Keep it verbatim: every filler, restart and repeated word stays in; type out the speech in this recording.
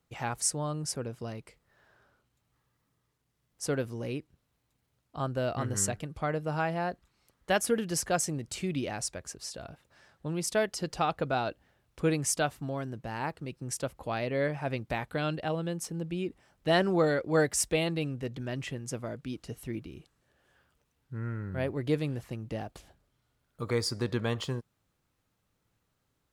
half swung sort of like sort of late on the on mm-hmm. the second part of the hi-hat. That's sort of discussing the two D aspects of stuff. When we start to talk about putting stuff more in the back, making stuff quieter, having background elements in the beat, then we're we're expanding the dimensions of our beat to three D. Mm. Right? We're giving the thing depth. Okay, so the dimensions